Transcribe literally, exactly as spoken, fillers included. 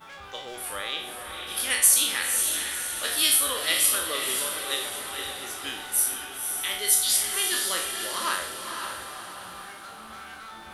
the whole frame, you can't see Happy. Like, he has little X-Men logos on in, in his boots. And it's just kind of like, why?